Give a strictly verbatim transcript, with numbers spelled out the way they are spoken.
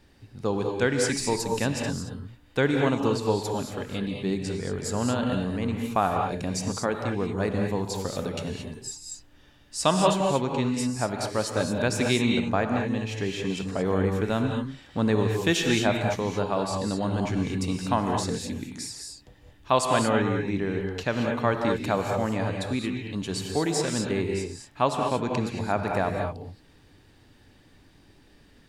though with thirty-six votes against him, thirty-one of those votes went for Andy Biggs of Arizona, and the remaining five against McCarthy were write-in votes for other candidates. Some House Republicans have expressed that investigating the Biden administration is a priority for them when they will officially have control of the House in the one hundred eighteenth Congress in a few weeks. House Minority Leader Kevin McCarthy of California had tweeted, "In just forty-seven days, House Republicans will have the gavel."